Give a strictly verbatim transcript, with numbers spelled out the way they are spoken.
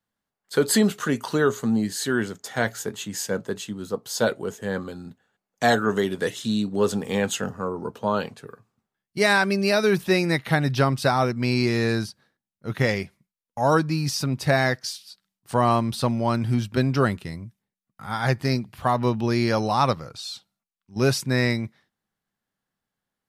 So it seems pretty clear from these series of texts that she sent that she was upset with him and aggravated that he wasn't answering her or replying to her. Yeah, I mean, the other thing that kind of jumps out at me is, okay, are these some texts from someone who's been drinking? I think probably a lot of us listening